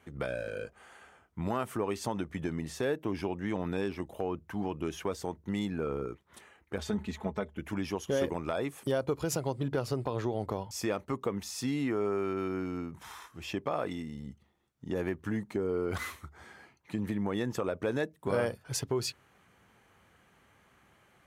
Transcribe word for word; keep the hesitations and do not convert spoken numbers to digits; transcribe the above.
Ben, moins florissant depuis deux mille sept. Aujourd'hui, on est, je crois, autour de soixante mille euh, personnes qui se contactent tous les jours sur ouais. Second Life. Il y a à peu près cinquante mille personnes par jour encore. C'est un peu comme si, euh, pff, je sais pas, il y, y avait plus que qu'une ville moyenne sur la planète, quoi. Ouais, c'est pas aussi.